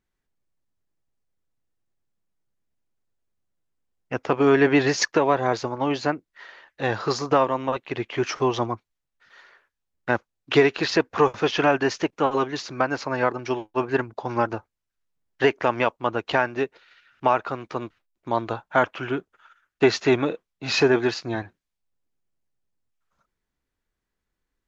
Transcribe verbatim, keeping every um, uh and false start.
Ya tabii öyle bir risk de var her zaman. O yüzden e, hızlı davranmak gerekiyor çoğu zaman. Ya, gerekirse profesyonel destek de alabilirsin. Ben de sana yardımcı olabilirim bu konularda. Reklam yapmada, kendi markanı tanıtmanda her türlü desteğimi hissedebilirsin yani.